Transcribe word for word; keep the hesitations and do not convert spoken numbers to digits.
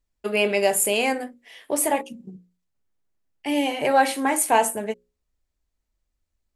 Eu ganhei Mega Sena. Ou será que. É, eu acho mais fácil, na verdade.